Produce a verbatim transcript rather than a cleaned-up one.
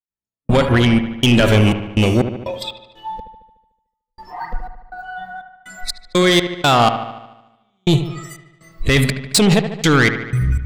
What remained of him in the world? So yeah, they've got some history.